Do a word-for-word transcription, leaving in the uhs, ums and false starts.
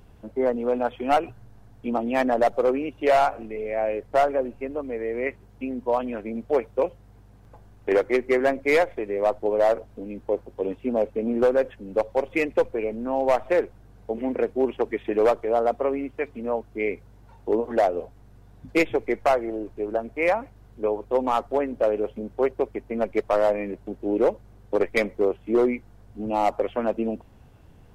a nivel nacional, y mañana la provincia le salga diciendo me debes cinco años de impuestos, pero aquel que blanquea se le va a cobrar un impuesto por encima de cien mil dólares, un dos por ciento, pero no va a ser como un recurso que se lo va a quedar la provincia, sino que, por un lado, eso que pague el que blanquea, lo toma a cuenta de los impuestos que tenga que pagar en el futuro. Por ejemplo, si hoy una persona tiene un